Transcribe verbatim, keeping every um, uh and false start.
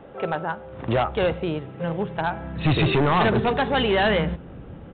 ¿Qué más da? Ya. Quiero decir, nos gusta. Sí, sí, sí, no. Pero que son casualidades.